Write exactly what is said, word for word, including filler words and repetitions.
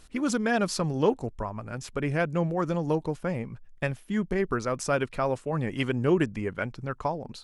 He was a man of some local prominence, but he had no more than a local fame, and few papers outside of California even noted the event in their columns.